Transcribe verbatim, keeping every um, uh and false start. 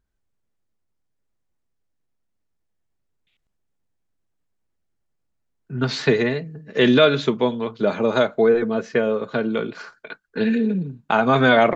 No sé, el LOL supongo, la verdad jugué demasiado al LOL. Además me agarró